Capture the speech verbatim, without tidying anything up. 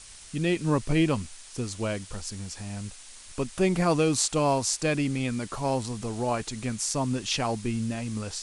You needn't repeat 'em, says Wegg, pressing his hand. But think how those stars steady me in the cause of the right against some that shall be nameless.